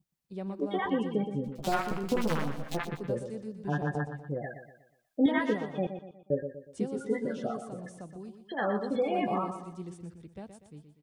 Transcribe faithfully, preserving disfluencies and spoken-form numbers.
Я могла определить, куда следует бежать. Я бежала. Тело словно жило само собой, ловко лавировало среди лесных препятствий,